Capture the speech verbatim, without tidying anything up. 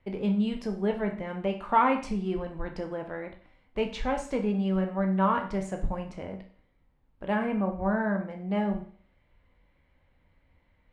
and you delivered them. They cried to you and were delivered. They trusted in you and were not disappointed. But I am a worm and no